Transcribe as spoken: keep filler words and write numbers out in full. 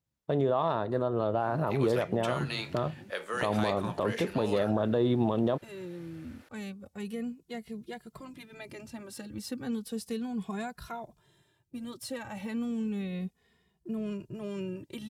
nó như đó à, cho nên là ra không dễ gặp nhau đó. Còn mà tổ chức mà dạng mà đi mà nhóm Og, og igen, jeg kan, jeg kan kun blive ved med at gentage mig selv. Vi er simpelthen nødt til at stille nogle højere krav. Vi er nødt til at have nogle, øh, nogle, nogle